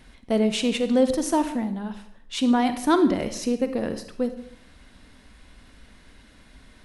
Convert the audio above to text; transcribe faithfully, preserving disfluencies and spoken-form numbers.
that if she should live to suffer enough, she might some day see the ghost with